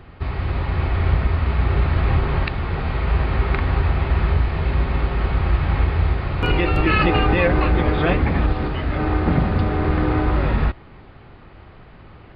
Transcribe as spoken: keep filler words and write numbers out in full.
You get your ticket there, right?